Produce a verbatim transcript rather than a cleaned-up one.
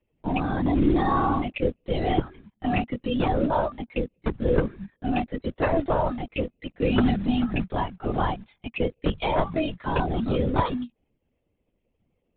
I wanna know, it could be red, or it could be yellow, it could be blue, or it could be purple, it could be green or pink or black or white. It could be every color you like.